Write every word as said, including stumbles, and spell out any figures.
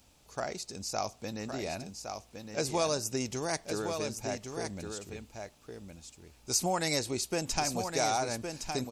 Christ in South Bend, Indiana, in South Bend, Indiana, as well as the director, as well of, as Impact the director of Impact Prayer Ministry. This morning, as we spend time with God, I'm